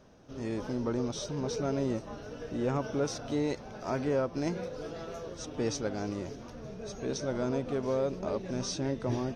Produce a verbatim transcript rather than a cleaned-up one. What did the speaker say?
ये इतनी बड़ी मस, मसला नहीं है। यहाँ प्लस के आगे आपने स्पेस लगानी है। स्पेस लगाने के बाद आपने सिंक वहाँ